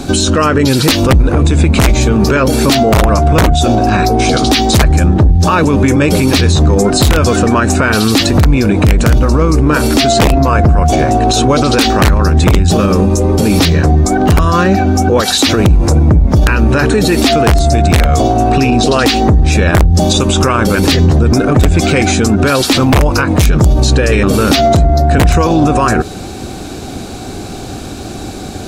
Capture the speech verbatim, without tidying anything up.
subscribing and hit the notification bell for more uploads and action. Second, I will be making a Discord server for my fans to communicate and a roadmap to see my projects, whether their priority is low, medium, high, or extreme. And that is it for this video. Please like, share, subscribe and hit the notification bell for more action. Stay alert. Control the virus.